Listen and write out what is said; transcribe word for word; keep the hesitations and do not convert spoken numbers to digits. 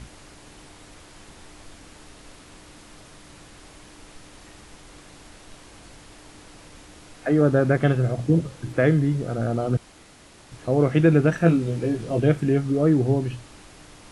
ايوه، ده ده كانت الحكومه بتستعين بيه. انا انا أنا- هو الوحيد اللي دخل القضيه في الاف بي اي وهو مش